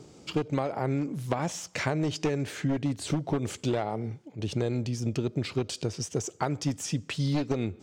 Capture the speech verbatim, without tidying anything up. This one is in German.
Schritt mal an, was kann ich denn für die Zukunft lernen? Und ich nenne diesen dritten Schritt, das ist das Antizipieren.